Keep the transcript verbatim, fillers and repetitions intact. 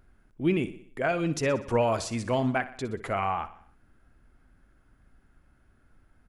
Winnie, go and tell Price he's gone back to the car.